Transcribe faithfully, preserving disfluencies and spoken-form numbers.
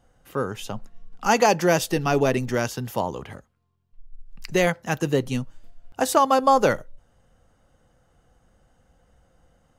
first, so I got dressed in my wedding dress and followed her. There, at the venue, I saw my mother.